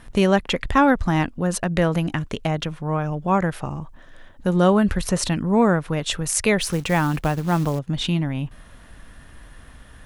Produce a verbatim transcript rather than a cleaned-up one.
The electric power plant was a building at the edge of Royal Waterfall, the low and persistent roar of which was scarcely drowned by the rumble of machinery.